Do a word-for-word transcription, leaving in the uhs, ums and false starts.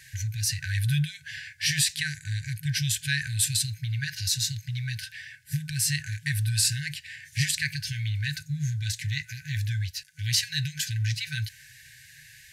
vous passez à f deux point deux, jusqu'à euh, à peu de choses près euh, soixante millimètres, à soixante millimètres vous passez à f deux point cinq, jusqu'à quatre-vingts millimètres où vous basculez à f deux point huit. Alors ici on est donc sur un objectif un